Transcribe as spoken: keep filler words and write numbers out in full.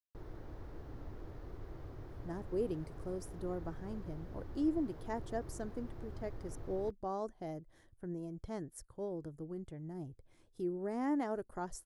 Not waiting to close the door behind him, or even to catch up something to protect his old bald head from the intense cold of the winter night, he ran out across